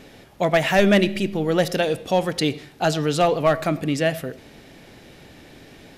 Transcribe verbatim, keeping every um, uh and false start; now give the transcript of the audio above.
or by how many people were lifted out of poverty as a result of our company's effort.